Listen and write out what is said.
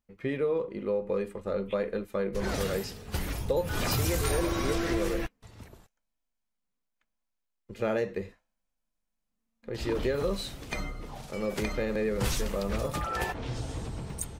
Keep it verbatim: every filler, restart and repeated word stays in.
Inspiro y luego podéis forzar el, el fire cuando queráis. Todd sigue nivel diecinueve. Rarete. ¿Habéis sido tier dos? Ah, no, Team G medio que no sirve para nada.